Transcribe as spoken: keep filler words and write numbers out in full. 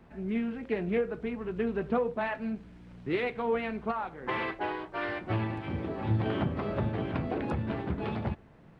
music and hear the people to do the toe patting, the Echo Inn Cloggers.